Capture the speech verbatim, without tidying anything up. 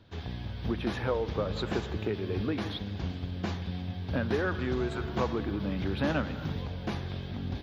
which is held by sophisticated elites. And their view is that the public is a dangerous enemy.